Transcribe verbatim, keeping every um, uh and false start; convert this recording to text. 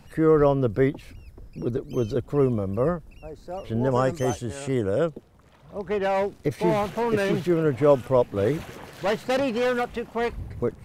Cured on the beach with with a crew member, which in my case is Sheila. Okay, now, if, she, if she's doing her job properly. Right, steady dear, not too quick. Which